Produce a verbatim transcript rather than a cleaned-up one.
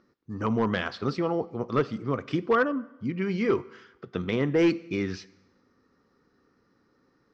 No more masks. Unless you want to, unless you want to keep wearing them, you do you. But the mandate is